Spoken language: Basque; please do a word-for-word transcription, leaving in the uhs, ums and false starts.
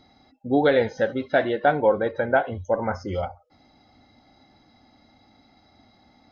Googlen zerbitzarietan gordetzen da informazioa.